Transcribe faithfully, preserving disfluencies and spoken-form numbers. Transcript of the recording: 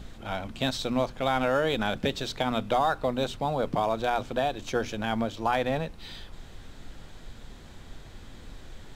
uh, Kinston, North Carolina area. Now the pitch is kind of dark on this one. We apologize for that. The church didn't have much light in it.